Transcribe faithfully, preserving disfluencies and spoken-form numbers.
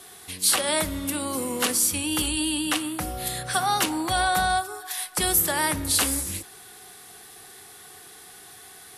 深入我心。哦哦，就算是。